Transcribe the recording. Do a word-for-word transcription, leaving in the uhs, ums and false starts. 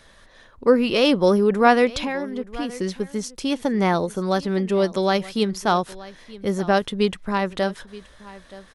Were he able, he would rather tear him to pieces with his teeth and nails than let him enjoy the life he himself is about to be deprived of.